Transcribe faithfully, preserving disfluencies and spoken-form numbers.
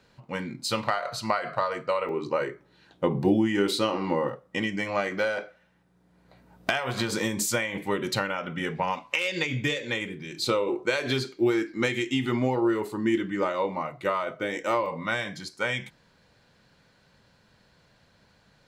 When somebody, somebody probably thought it was like a buoy or something or anything like that. That was just insane for it to turn out to be a bomb, and they detonated it. So that just would make it even more real for me to be like, oh my God, thank, oh man, just thank